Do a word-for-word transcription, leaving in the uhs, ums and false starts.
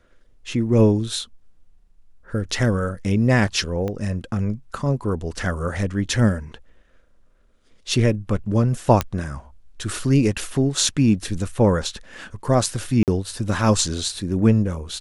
She rose. Her terror, a natural and unconquerable terror, had returned. She had but one thought now, to flee at full speed through the forest, across the fields, to the houses, to the windows,